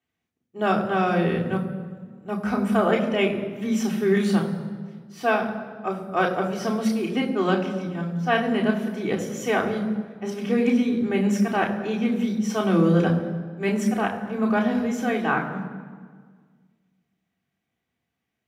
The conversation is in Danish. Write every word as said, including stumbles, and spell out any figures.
Når når, øh, når når kong Frederik i dag viser følelser, så og og og vi så måske lidt bedre kan lide ham, så er det netop fordi, at så ser vi altså, vi kan jo ikke lide mennesker, der ikke viser noget, eller mennesker, der vi må godt have ridser i lakken.